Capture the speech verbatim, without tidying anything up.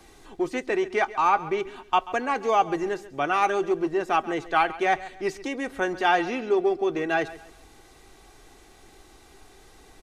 उसी तरीके आप भी अपना जो आप बिजनेस बना रहे हो, जो बिजनेस आपने स्टार्ट किया है, इसकी भी फ्रेंचाइजी लोगों को देना है।